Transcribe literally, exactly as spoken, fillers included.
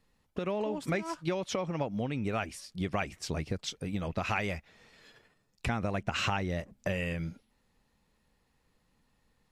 They're all over, mate. Are. You're talking about money. You're right. You're right. Like it's you know the higher, kind of like the higher um,